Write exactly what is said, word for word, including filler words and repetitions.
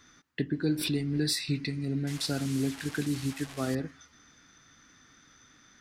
Typical flameless heating elements are an electrically heated wire.